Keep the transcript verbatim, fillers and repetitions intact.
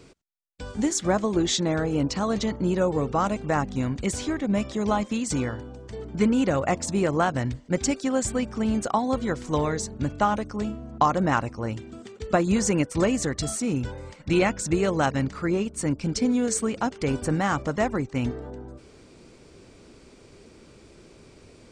This revolutionary intelligent Neato robotic vacuum is here to make your life easier. The Neato X V eleven meticulously cleans all of your floors methodically, automatically. By using its laser to see, the X V eleven creates and continuously updates a map of everything